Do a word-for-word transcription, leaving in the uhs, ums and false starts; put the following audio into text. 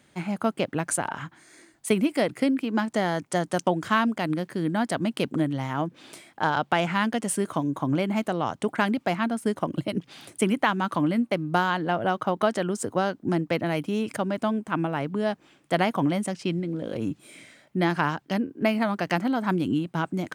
ให้เขาเก็บรักษาสิ่งที่เกิดขึ้นคือมักจะจะจะตรงข้ามกันก็คือนอกจากไม่เก็บเงินแล้วไปห้างก็จะซื้อของของเล่นให้ตลอดทุกครั้งที่ไปห้างต้องซื้อของเล่นสิ่งที่ตามมาของเล่นเต็มบ้านแล้วแล้วเขาก็จะรู้สึกว่ามันเป็นอะไรที่เขาไม่ต้องทำอะไรเพื่อจะได้ของเล่นสักชิ้นหนึ่งเลยนะคะงั้นในทางกับการถ้าเราทำอย่างนี้ปั๊บเนี่ย